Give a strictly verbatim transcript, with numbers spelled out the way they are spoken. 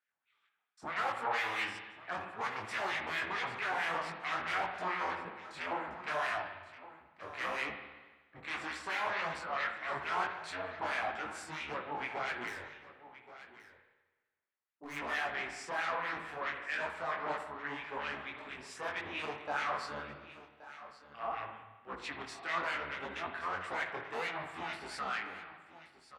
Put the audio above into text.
Without railways, and until we must go out and out to go out. Okay? Because the sounds are, are not too bad. Let's see what we got here. We have a salary for an N F L referee going between seventy-eight thousand dollars, um, which you would start out under the new contract that they refused to sign.